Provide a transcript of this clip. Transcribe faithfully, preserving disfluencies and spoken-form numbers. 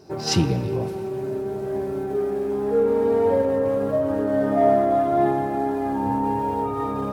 Sigue mi voz.